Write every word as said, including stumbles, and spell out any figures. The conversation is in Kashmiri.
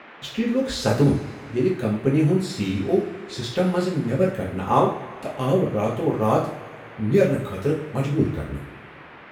سٹریٹ لوگ صدمہ ییٚلہ کمپنی ہُند سی ای او سسٹم منٛزٕ نیبر کڑنہٕ آو تہٕ آو راتو رات نیرنہٕ خٲطرٕ مجبور کرنہٕ